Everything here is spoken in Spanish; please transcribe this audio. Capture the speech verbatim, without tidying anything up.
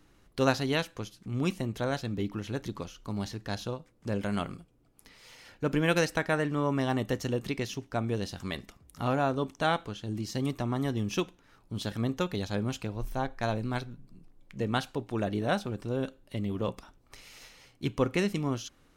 Todas ellas pues muy centradas en vehículos eléctricos, como es el caso del Renault. Lo primero que destaca del nuevo Megane Tech Electric es su cambio de segmento. Ahora adopta pues el diseño y tamaño de un S U V, un segmento que ya sabemos que goza cada vez más de más popularidad, sobre todo en Europa. ¿Y por qué decimos